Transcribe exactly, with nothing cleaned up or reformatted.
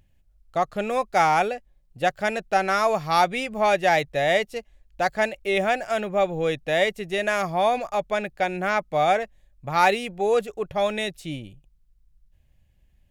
कखनो काल जखन तनाव हावी भऽ जाइत अछि तखन एहन अनुभव होइत अछि जेना हम अपन कन्हा पर भारी बोझ उठौने छी।